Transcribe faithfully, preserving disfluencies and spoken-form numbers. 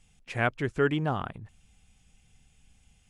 Chapter thirty-nine.